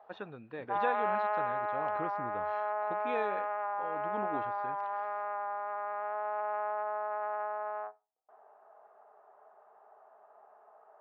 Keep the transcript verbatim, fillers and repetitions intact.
하셨는데 네. 기자회견 하셨잖아요, 그죠? 그렇습니다. 거기에 어, 누구 누구 오셨어요?